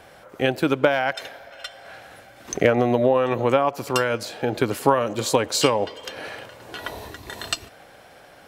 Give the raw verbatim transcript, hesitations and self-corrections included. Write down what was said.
into the back, and then the one without the threads into the front, just like so.